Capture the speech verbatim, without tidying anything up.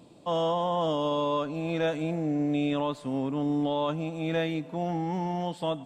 إني رسول الله إليكم مصدقا